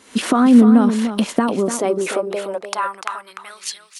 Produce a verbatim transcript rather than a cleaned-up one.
Be fine enough if that will save me from being looked down upon in Milton.